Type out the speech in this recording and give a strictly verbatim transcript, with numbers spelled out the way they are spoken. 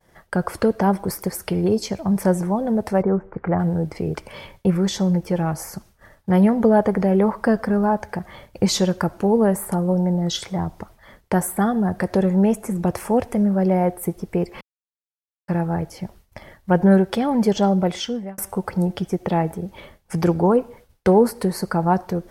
как в тот августовский вечер он со звоном отворил стеклянную дверь и вышел на террасу. На нем была тогда легкая крылатка и широкополая соломенная шляпа, та самая, которая вместе с ботфортами валяется теперь кроватью. В одной руке он держал большую вязку книг и тетрадей, в другой – толстую суковатую